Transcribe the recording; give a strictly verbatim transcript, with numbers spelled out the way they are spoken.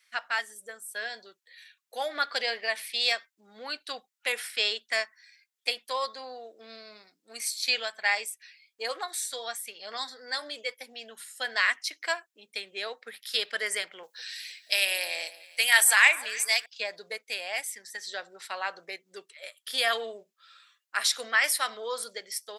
rapazes dançando com uma coreografia muito perfeita, tem todo um, um estilo atrás. Eu não sou assim, eu não, não me determino fanática, entendeu? Porque, por exemplo, é, tem as ARMYs, né, que é do B T S, não sei se você já ouviu falar do, do que é o, acho que o mais famoso deles